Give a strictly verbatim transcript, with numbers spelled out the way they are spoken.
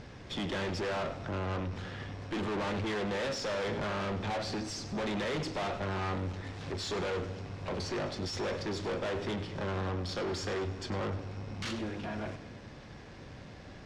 A few games out, um, bit of a run here and there, so um, perhaps it's what he needs, but um, it's sort of obviously up to the selectors what they think, um, so we'll see tomorrow.